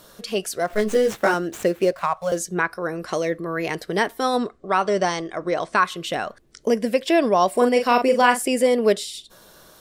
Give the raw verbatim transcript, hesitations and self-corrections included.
takes references from Sofia Coppola's macaroon-colored Marie Antoinette film rather than a real fashion show. Like the Victor and Rolf one they copied last season, which